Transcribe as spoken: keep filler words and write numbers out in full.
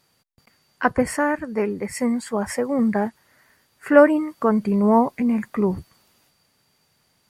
A pesar del descenso a Segunda, Florin continuó en el club.